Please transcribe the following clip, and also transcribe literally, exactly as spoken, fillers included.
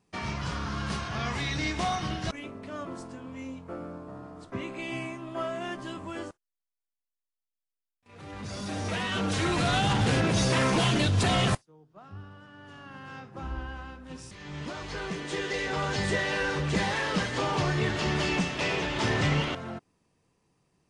I really want to... comes to me, speaking words of wisdom. So bye bye, Miss. Welcome to the Hotel California.